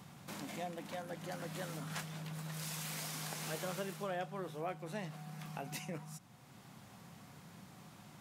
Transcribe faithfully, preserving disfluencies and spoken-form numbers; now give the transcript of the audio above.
Aquí anda, aquí anda, aquí anda, aquí anda. Ahí te va a salir por allá por los sobacos, eh. Al tiro.